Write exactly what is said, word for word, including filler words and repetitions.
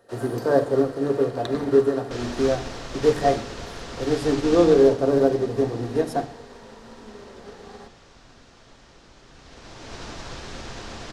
dificultades que hemos tenido, pero también desde la provincia de Jaén. En ese sentido, desde a través de la Diputación Provincial